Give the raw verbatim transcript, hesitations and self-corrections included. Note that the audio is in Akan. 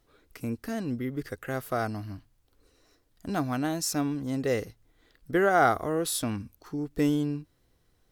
kenkan biribi kakra fa no ho. Na Hwanansɛm nye dɛ bere a ɔresom kuw panyin